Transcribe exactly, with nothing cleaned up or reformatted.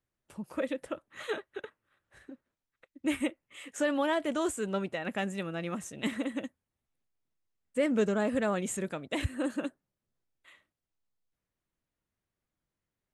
を超えるとね、それもらってどうすんのみたいな感じにもなりますしね。全部ドライフラワーにするかみたいな。